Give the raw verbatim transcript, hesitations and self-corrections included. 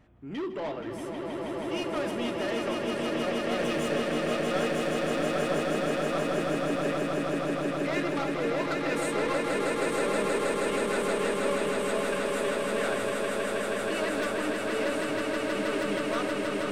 Mil dólares. Em dois mil e dez, ele matou outra pessoa e ele já foi preso em dois mil e quatro